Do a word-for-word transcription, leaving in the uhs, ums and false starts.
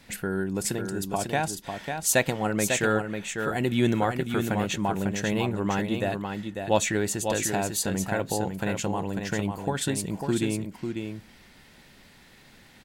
for listening for to this podcast. To this podcast. Second, want to make Second, sure, want to make sure for any of you in the market for, for financial modeling financial training, remind you that, remind you that Wall Street Oasis Wall Street does have some incredible, some incredible financial modeling financial training, modeling courses, training including, including